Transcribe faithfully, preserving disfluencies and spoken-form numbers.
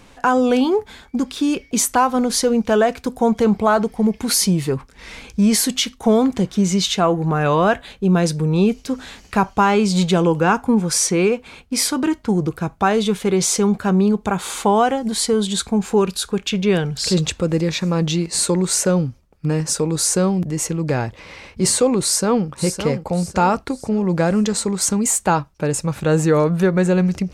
além do que estava no seu intelecto contemplado como possível. E isso te conta que existe algo maior e mais bonito, capaz de dialogar com você e, sobretudo, capaz de oferecer um caminho para fora dos seus desconfortos cotidianos. Que a gente poderia chamar de solução, né? Solução desse lugar. E solução requer contato com o lugar onde a solução está. Parece uma frase óbvia, mas ela é muito importante.